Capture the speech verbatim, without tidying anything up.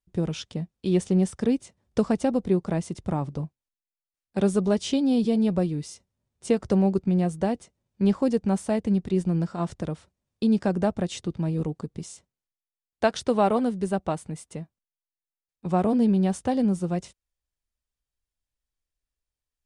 перышки, и если не скрыть, то хотя бы приукрасить правду. Разоблачения я не боюсь. Те, кто могут меня сдать, не ходят на сайты непризнанных авторов и никогда прочтут мою рукопись. Так что ворона в безопасности. Вороной меня стали называть